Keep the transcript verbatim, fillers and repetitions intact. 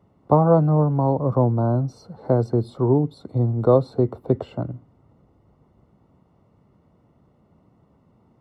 Paranormal romance has its roots in Gothic fiction.